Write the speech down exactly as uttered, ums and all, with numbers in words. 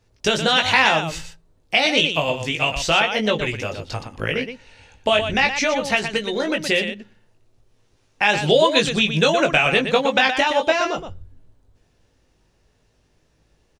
does not have any of the upside, and nobody does with Tom Brady. But Mac Jones has been limited as long as we've known about him going back to Alabama.